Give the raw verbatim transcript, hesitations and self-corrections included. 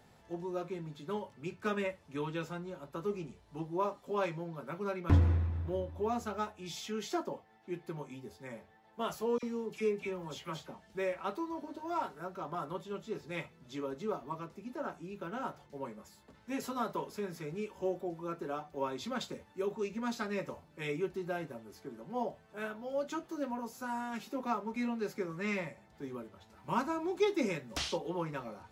奥掛道のみっかめ、行者さんに会った時に僕は怖いもんがなくなりました。もう怖さが一周したと言ってもいいですね。まあそういう経験をしました。で、後のことはなんかまあ後々ですね、じわじわ分かってきたらいいかなと思います。で、その後先生に報告がてらお会いしまして、よく行きましたねと、えー、言っていただいたんですけれども、えー、もうちょっとで諸津さん一皮むけるんですけどね、と言われました。まだ向けてへんのと思いながら、